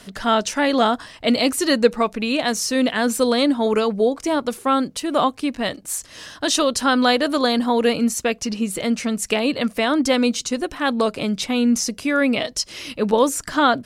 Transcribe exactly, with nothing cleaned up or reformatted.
car trailer and exited the property as soon as the landholder walked out the front to the occupants. A short time later, the landholder inspected his entrance gate and found damage to the padlock and chain securing it. It was cut,